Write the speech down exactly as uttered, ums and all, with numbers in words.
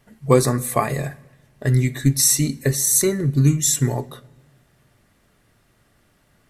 was on fire, and you could see a thin blue smoke.